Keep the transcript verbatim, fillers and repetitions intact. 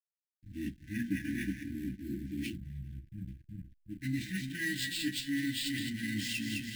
In the fifties, sixties, seventies,